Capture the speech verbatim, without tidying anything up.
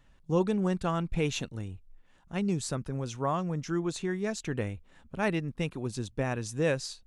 Logan went on patiently. I knew something was wrong when Drew was here yesterday, but I didn't think it was as bad as this.